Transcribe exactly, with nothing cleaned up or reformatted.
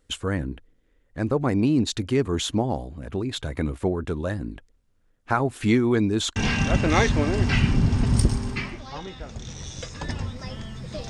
friend, and though my means to give are small, at least I can afford to lend. How few in this... That's a nice one, isn't it?